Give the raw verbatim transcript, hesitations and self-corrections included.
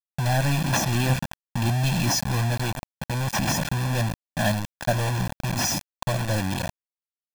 Canary is leaf, Guinea is gonorrhea, Tennis is England, and Caroline is Cordelia.